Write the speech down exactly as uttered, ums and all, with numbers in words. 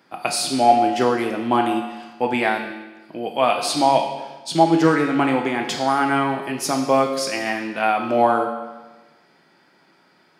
a small majority of the money will be on uh, small small majority of the money will be on Toronto in some books, and uh, more